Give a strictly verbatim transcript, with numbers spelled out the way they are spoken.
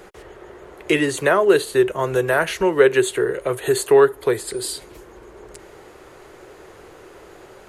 It is now listed on the National Register of Historic Places.